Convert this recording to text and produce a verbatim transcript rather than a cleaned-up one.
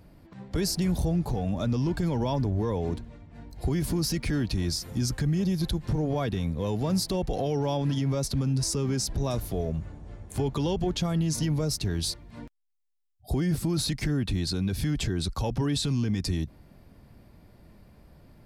Based in Hong Kong and looking around the world, Huifu Securities is committed to providing a one-stop all-round investment service platform for global Chinese investors. Huifu Securities and Futures Corporation Limited